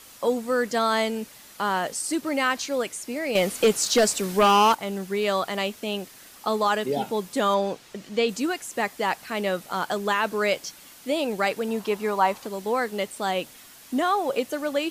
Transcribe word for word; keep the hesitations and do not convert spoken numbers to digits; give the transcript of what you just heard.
overdone uh, supernatural experience. It's just raw and real. And I think a lot of yeah. people don't, they do expect that kind of uh, elaborate thing right when you give your life to the Lord. And it's like, no, it's a relationship